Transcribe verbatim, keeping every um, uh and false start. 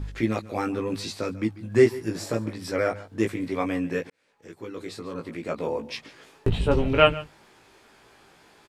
fino a quando non si stabilizzerà definitivamente quello che è stato ratificato oggi. C'è stato un gran